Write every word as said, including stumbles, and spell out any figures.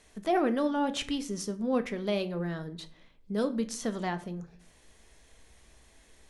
But there were no large pieces of mortar laying around, no bits of lathing.